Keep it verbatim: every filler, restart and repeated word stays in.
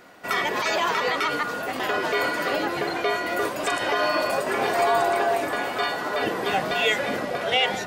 Here, let's